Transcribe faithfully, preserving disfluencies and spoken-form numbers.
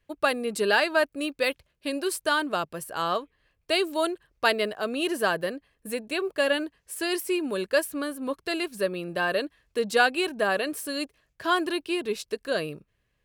پننہِ جلاے وطنی پٮ۪ٹھ ہندوستان واپس آو، تٔمۍ ووٚن پننٮ۪ن أمیٖر زادن زِ تِم کرن سٲرِسٕے مُلکس منٛز مُختلف زٔمیٖندارن تہٕ جٲگیردارن سۭتۍ خانٛدرٕکۍ رشتہٕ قٲیم۔